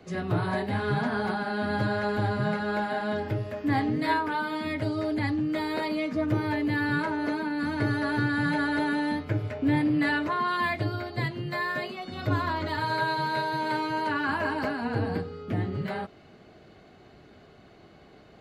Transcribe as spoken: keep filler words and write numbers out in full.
ಜಮಾನಾ ನನ್ನ ಹಾಡು ನನ್ನ ಯಜಮಾನ ನನ್ನ ಹಾಡು ನನ್ನ ಯಜಮಾನ ನನ್ನ